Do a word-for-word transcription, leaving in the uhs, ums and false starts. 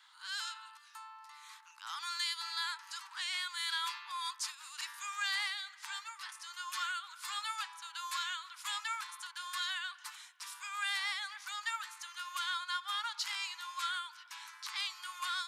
I'm gonna live a life the way when I want to. Different from the rest of the world, from the rest of the world, from the rest of the world. Different from the rest of the world. I wanna change the world, change the world.